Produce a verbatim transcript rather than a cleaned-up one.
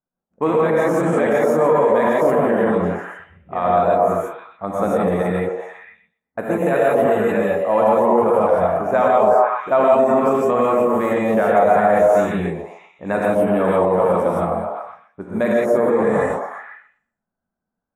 Well, Mexico, Mexico, Mexico, Germany. Uh, that's on Sunday. I think that's when we did. Oh, it's World Cup because that was that was the most known fan shot I had seen, and that's when you know World Cup was on. With Mexico.